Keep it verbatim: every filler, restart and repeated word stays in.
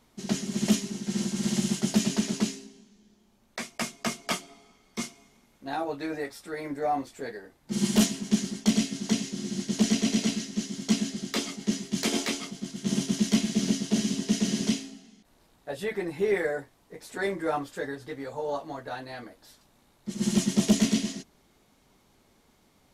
Now we'll do the extreme drums trigger. As you can hear, extreme drums triggers give you a whole lot more dynamics.